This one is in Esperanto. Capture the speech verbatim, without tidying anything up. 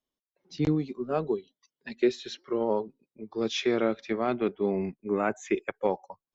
Tiuj lagoj ekestis pro glaĉera aktivado dum glaciepoko.